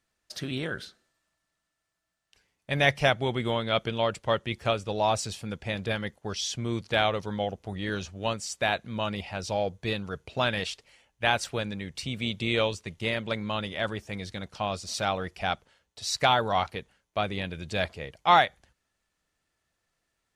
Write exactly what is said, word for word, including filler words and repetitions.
two years. And that cap will be going up in large part because the losses from the pandemic were smoothed out over multiple years. Once that money has all been replenished, that's when the new T V deals, the gambling money, everything is going to cause the salary cap to skyrocket by the end of the decade. All right.